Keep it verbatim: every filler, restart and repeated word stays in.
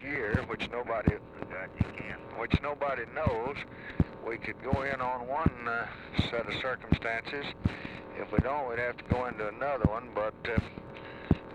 year, which nobody, which nobody knows. We could go in on one uh, set of circumstances. If we don't, we'd have to go into another one. But uh,